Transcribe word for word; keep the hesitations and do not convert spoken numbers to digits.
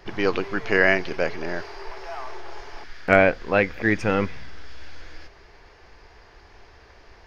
to be able to repair and get back in the air. Alright, like three time.